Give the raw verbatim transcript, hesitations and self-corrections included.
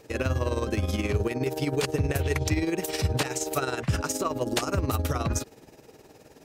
get a hold of you. And if you with another dude, that's fine. I solve a lot of my problems